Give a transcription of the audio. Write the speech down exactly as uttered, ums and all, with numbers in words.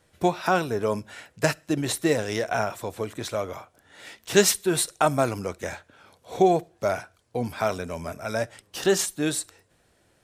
på herligdom dette mysteriet er for folkeslaget. Kristus er mellom dere, håpet om herligdommen, eller Kristus